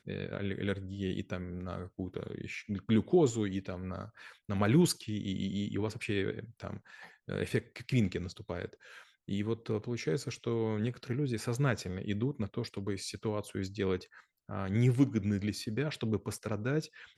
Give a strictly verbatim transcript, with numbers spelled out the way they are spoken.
аллергия и там на какую-то глюкозу, и там на, на моллюски, и, и, и у вас вообще там эффект квинки наступает. И вот получается, что некоторые люди сознательно идут на то, чтобы ситуацию сделать невыгодной для себя, чтобы пострадать,